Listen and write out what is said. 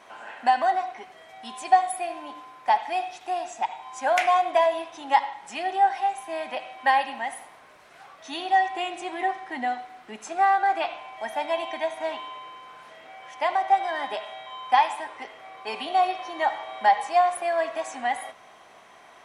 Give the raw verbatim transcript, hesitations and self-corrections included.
まもなくいちばん線に各駅停車湘南台行きがじゅう両編成で参ります。黄色い点字ブロックの内側までお下がりください。二俣川で快速海老名行きの待ち合わせをいたします。